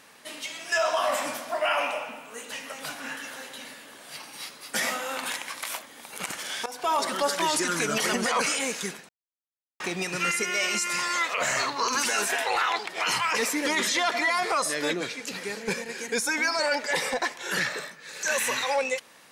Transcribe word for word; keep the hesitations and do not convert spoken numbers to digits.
Иди нахуй, правда! Лети, лети, лети, лети. Поспауски, поспауски, каміна медикет. Каміна на сімействі. Ти що, крямос? Ти собі на ранку. Це саме.